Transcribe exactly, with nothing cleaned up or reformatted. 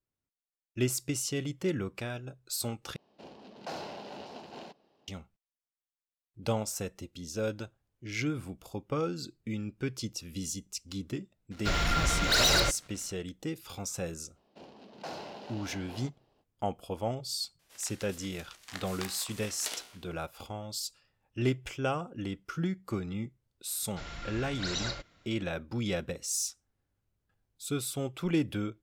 Les spécialités locales sont très... Dans cet épisode, je vous propose une petite visite guidée des principales spécialités françaises. Où je vis, en Provence, c'est-à-dire dans le sud-est de la France, les plats les plus connus sont l'aïoli et la bouillabaisse. Ce sont tous les deux